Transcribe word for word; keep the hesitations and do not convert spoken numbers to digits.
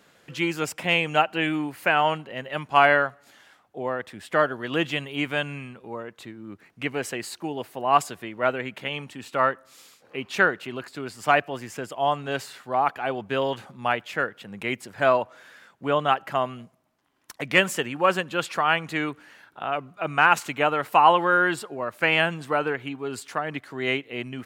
Jesus came not to found an empire or to start a religion even, or to give us a school of philosophy. Rather, he came to start a church. He looks to his disciples, he says, "On this rock I will build my church, and the gates of hell will not come against it." He wasn't just trying to uh, amass together followers or fans. Rather, he was trying to create a new